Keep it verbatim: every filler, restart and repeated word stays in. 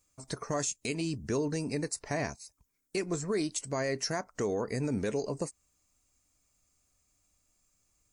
to crush any building in its path. It was reached by a trapdoor in the middle of the